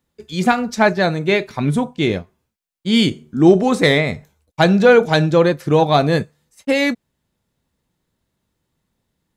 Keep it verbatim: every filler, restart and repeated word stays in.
이상 차지하는 게 감속기예요. 이 로봇의 관절 관절에 들어가는 세